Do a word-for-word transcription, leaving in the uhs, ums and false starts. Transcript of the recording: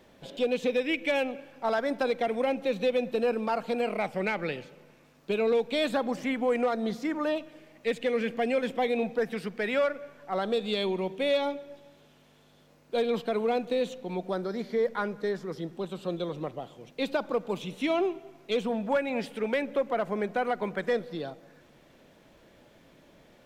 Quienes se dedican a la venta de carburantes deben tener márgenes razonables, pero lo que es abusivo y no admisible es que los españoles paguen un precio superior a la media europea en los carburantes, como cuando dije antes, los impuestos son de los más bajos. Esta proposición es un buen instrumento para fomentar la competencia.